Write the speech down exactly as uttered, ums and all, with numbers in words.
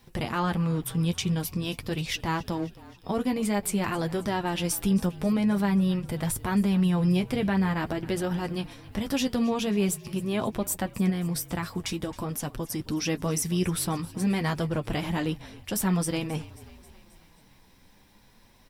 pre alarmujúcu nečinnosť niektorých štátov. Organizácia ale dodáva, že s týmto pomenovaním, teda s pandémiou, netreba narábať bezohľadne, pretože to môže viesť k neopodstatnenému strachu či dokonca pocitu, že boj s vírusom sme na dobro prehrali, čo samozrejme